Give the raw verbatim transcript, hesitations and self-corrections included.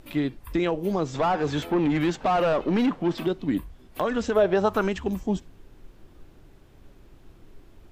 que tem algumas vagas disponíveis para um mini curso gratuito, onde você vai ver exatamente como funciona